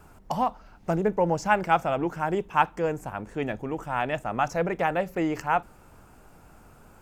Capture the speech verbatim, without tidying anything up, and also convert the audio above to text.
อ๋อตอนนี้เป็นโปรโมชั่นครับสำหรับลูกค้าที่พักเกินสามคืนอย่างคุณลูกค้าเนี่ยสามารถใช้บริการได้ฟรีครับ